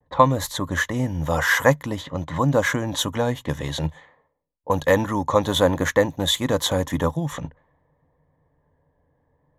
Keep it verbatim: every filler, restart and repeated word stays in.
Tom es zu gestehen, war schrecklich und wunderschön zugleich gewesen, und Andrew konnte sein Geständnis jederzeit widerrufen.